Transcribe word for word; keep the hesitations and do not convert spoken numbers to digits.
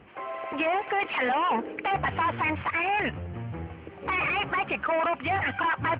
យើងគឺឆឡូតែបសោតសែនស្អានតែឯងបែរជាគោរពយើងអាក្រក់បែប